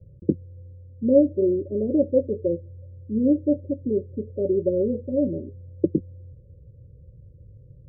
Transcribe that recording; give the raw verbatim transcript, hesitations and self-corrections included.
Moseley and other physicists used this technique to study various elements.